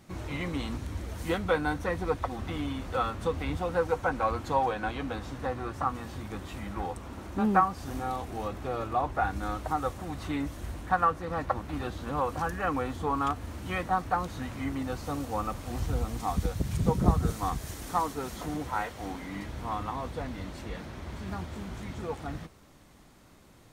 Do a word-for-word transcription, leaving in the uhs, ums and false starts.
渔民原本呢，在这个土地，呃，就等于说在这个半岛的周围呢，原本是在这个上面是一个聚落。那当时呢，我的老板呢，他的父亲看到这块土地的时候，他认为说呢，因为他当时渔民的生活呢不是很好的，都靠着什么？靠着出海捕鱼啊，然后赚点钱。事实上，居居住的环境。